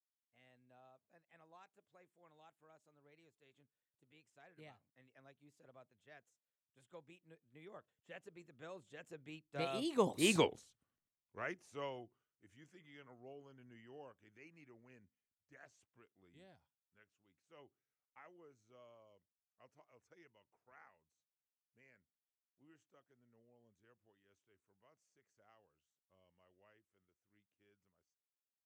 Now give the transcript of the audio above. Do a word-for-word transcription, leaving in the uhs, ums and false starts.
And, uh, and and a lot to play for and a lot for us on the radio station to be excited yeah. about. And and like you said about the Jets, just go beat New York. Jets have beat the Bills. Jets have beat uh, the Eagles. Eagles. Right? So if you think you're going to roll into New York, they need a win desperately yeah. next week. So I was uh, – I'll, t- I'll tell you about crowds. Man, we were stuck in the New Orleans airport yesterday for about six hours, uh, my wife and the three kids and my